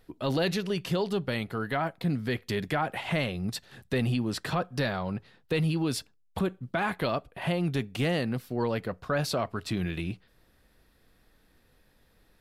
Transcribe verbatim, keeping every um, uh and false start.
allegedly killed a banker, got convicted, got hanged, then he was cut down, then he was put back up, hanged again for like a press opportunity.